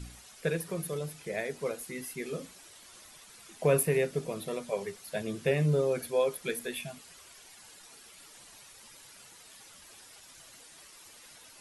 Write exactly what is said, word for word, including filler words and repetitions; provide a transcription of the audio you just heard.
tres consolas que hay, por así decirlo, ¿cuál sería tu consola favorita? O sea, Nintendo, Xbox, PlayStation.